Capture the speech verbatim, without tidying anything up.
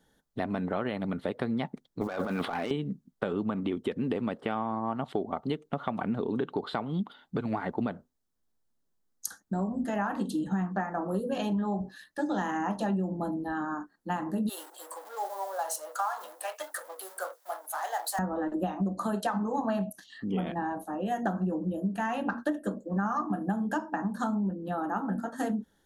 là mình rõ ràng là mình phải cân nhắc và mình phải tự mình điều chỉnh để mà cho nó phù hợp nhất, nó không ảnh hưởng đến cuộc sống bên ngoài của mình. Đúng, cái đó thì chị hoàn toàn đồng ý với em luôn. Tức là cho dù mình à, làm cái gì thì cũng luôn luôn là sẽ có những cái tích cực và tiêu cực. Mình phải làm sao gọi là gạn đục hơi trong, đúng không em? Mình Dạ, à, phải tận dụng những cái mặt tích cực của nó, mình nâng cấp bản thân, mình nhờ đó mình có thêm